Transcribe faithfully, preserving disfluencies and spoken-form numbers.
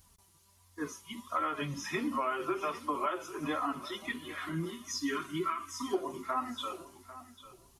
Es gibt allerdings Hinweise, dass bereits in der Antike die Phönizier die Azoren kannten.